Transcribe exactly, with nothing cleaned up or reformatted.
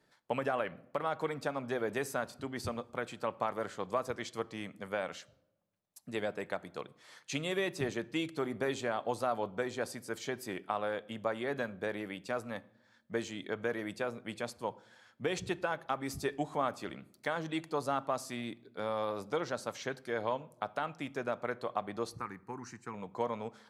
Poďme ďalej. prvá Korinťanom deväť desať, tu by som prečítal pár veršov. dvadsiaty štvrtý verš deviatej kapitoly. Či neviete, že tí, ktorí bežia o závod, bežia síce všetci, ale iba jeden berie víťazne, beží, berie víťaz, víťazstvo. Bežte tak, aby ste uchvátili. Každý, kto zápasí, e, zdrža sa všetkého a tamtí teda preto, aby dostali porušiteľnú korunu,